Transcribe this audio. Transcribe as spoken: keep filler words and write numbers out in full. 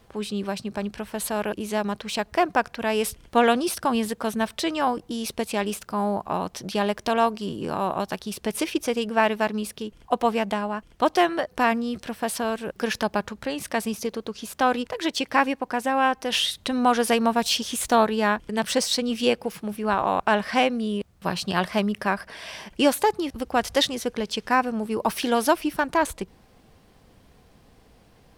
Później właśnie pani profesor Iza Matusiak-Kępa, która jest polonistką, językoznawczynią i specjalistką od dialektologii i o, o takiej specyfice tej gwary warmińskiej opowiadała. Potem pani profesor Krysztopa Czupryńska z Instytutu Historii także ciekawie pokazała też, czym może zajmować się historia. Na przestrzeni wieków mówiła o alchemii, właśnie alchemikach. I ostatni wykład też niezwykle ciekawy, mówił o filozofii fantastyki.